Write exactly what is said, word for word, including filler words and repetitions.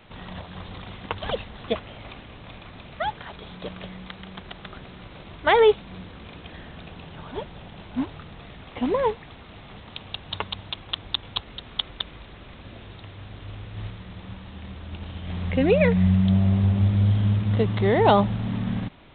Nice stick. I got the stick. Miley. What? Huh? Come on. Come here. Good girl.